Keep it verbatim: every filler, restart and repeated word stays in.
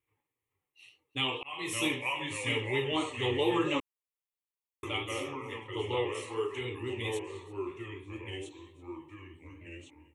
Now, obviously, now, obviously, you know, we want the lower number. That's the lower. We're doing group needs. We're doing group needs. We're doing group needs.